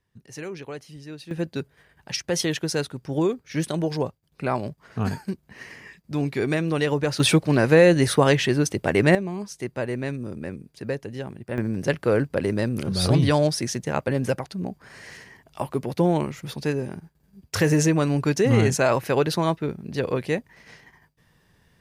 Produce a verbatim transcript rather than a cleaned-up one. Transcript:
Et c'est là où j'ai relativisé aussi le fait de ah, je suis pas si riche que ça, parce que pour eux, je suis juste un bourgeois, clairement. Ouais. Donc même dans les repères sociaux qu'on avait, des soirées chez eux, c'était pas les mêmes, hein, c'était pas les mêmes, même c'est bête à dire, mais pas les mêmes alcools, pas les mêmes bah ambiances, oui. et cetera, pas les mêmes appartements. Alors que pourtant, je me sentais très aisé moi de mon côté, ouais. et ça a fait redescendre un peu, dire ok.